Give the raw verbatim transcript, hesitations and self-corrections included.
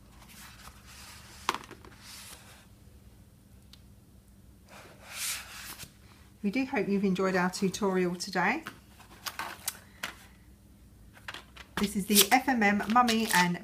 We do hope you've enjoyed our tutorial today. This is the F M M Mummy and